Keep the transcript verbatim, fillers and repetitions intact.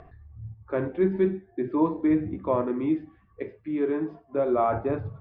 Countries with resource-based economies experience the largest